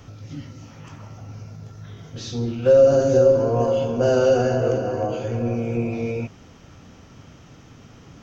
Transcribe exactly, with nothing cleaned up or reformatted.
Bismillahirrahmanirrahim.